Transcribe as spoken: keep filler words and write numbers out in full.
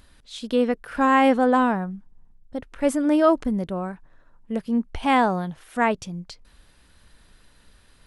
She gave a cry of alarm, but presently opened the door, looking pale and frightened.